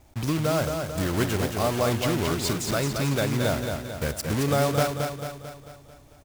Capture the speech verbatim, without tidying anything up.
Blue Nile, the original online jeweler since nineteen ninety-nine. That's Blue Nile dot com.